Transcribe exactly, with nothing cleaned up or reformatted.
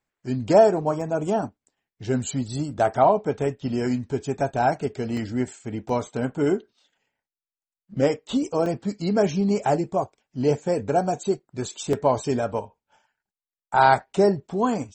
Une guerre au Moyen-Orient. Je me suis dit, d'accord, peut-être qu'il y a eu une petite attaque et que les Juifs ripostent un peu. Mais qui aurait pu imaginer à l'époque l'effet dramatique de ce qui s'est passé là-bas? À quel point